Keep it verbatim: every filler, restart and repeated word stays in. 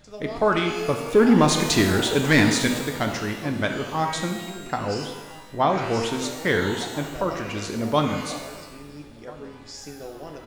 A party of thirty musketeers advanced into the country and met with oxen, cows, wild horses, hares, and partridges in abundance. Every single one of